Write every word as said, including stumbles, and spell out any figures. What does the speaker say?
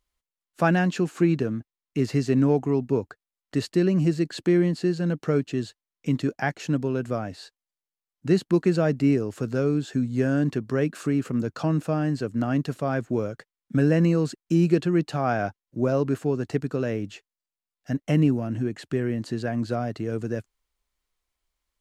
Financial Freedom is his inaugural book, distilling his experiences and approaches into actionable advice. This book is ideal for those who yearn to break free from the confines of nine to five work, millennials eager to retire well before the typical age, and anyone who experiences anxiety over their